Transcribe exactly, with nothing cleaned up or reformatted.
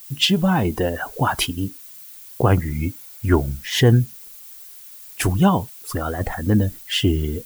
之外的话题，关于永生。主要所要来谈的呢，是